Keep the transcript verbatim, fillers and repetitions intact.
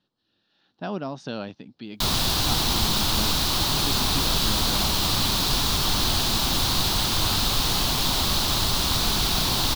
That would also, I think, be a good opportunity.